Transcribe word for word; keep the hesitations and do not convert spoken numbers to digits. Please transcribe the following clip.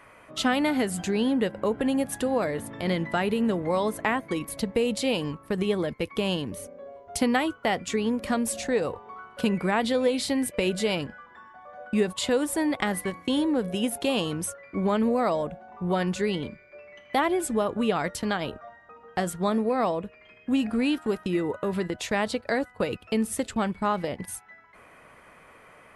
China has dreamed of opening its doors and inviting the world's athletes to Beijing for the Olympic Games. Tonight, that dream comes true. Congratulations, Beijing! You have chosen as the theme of these games, One World, One Dream. That is what we are tonight. As one world, we grieve with you over the tragic earthquake in Sichuan province.